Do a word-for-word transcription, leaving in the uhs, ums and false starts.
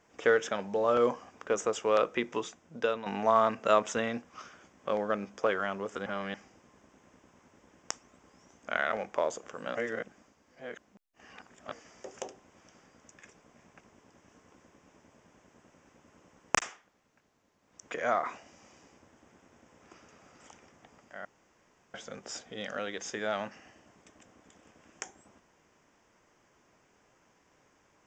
carrot's going to blow, because that's what people's done online that I've seen. But we're going to play around with it, homie. Alright, I'm going to pause it for a minute. Okay, ah. Alright, since you didn't really get to see that one.